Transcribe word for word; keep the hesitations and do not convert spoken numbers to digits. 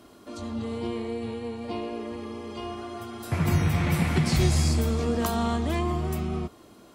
But you're so darling.